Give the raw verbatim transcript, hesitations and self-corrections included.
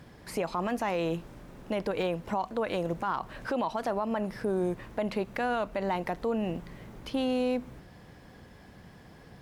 เสียความมั่นใจในตัวเองเพราะตัวเองหรือเปล่าคือหมอเข้าใจว่ามันคือเป็นทริกเกอร์เป็นแรงกระตุ้นที่